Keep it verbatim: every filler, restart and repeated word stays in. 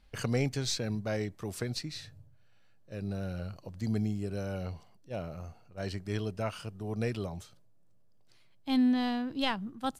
gemeentes en bij provincies. En uh, op die manier uh, ja, reis ik de hele dag door Nederland. En uh, ja, wat